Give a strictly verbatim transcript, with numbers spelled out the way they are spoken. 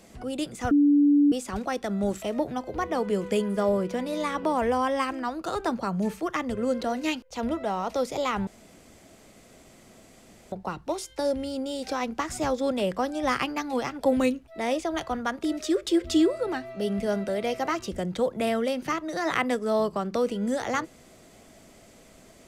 Quy định sau sóng quay tầm một, cái bụng nó cũng bắt đầu biểu tình rồi, cho nên là bỏ lò làm nóng cỡ tầm khoảng một phút ăn được luôn cho nhanh. Trong lúc đó tôi sẽ làm một quả poster mini cho anh Park Seo Joon để coi như là anh đang ngồi ăn cùng mình. Đấy, xong lại còn bắn tim chiếu chiếu chiếu cơ mà. Bình thường tới đây các bác chỉ cần trộn đều lên phát nữa là ăn được rồi, còn tôi thì ngựa lắm.